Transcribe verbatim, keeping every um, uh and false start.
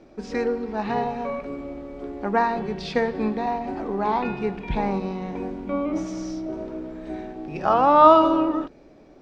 Silver hair, a ragged shirt and a ragged pants. The old